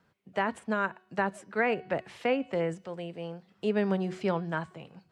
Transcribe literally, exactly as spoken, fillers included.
that's not, that's great, but faith is believing even when you feel nothing.